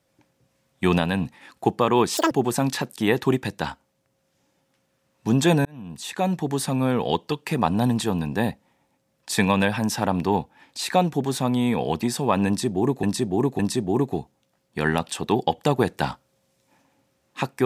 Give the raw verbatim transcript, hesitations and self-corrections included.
요나는 곧바로 시간보부상 찾기에 돌입했다. 문제는 시간보부상을 어떻게 만나는지였는데 증언을 한 사람도 시간보부상이 어디서 왔는지 모르고인지 모르고인지 모르고 연락처도 없다고 했다. 학교